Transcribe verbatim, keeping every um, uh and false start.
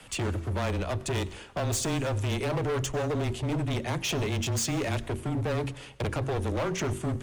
here to provide an update on the state of the Amador Tuolumne Community Action Agency, A T C A Food Bank, and a couple of the larger food